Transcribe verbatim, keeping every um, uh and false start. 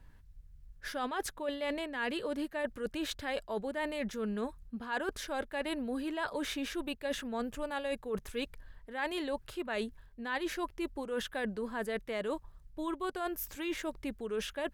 সমাজকল্যাণে নারী অধিকার প্রতিষ্ঠায় অবদানের জন্য ভারত সরকারের মহিলা ও শিশু বিকাশ মন্ত্রণালয় কর্তৃক রানী লক্ষ্মীবাঈ নারী শক্তি পুরস্কার দুহাজার তেরো, পূর্বতন স্ত্রী শক্তি পুরস্কার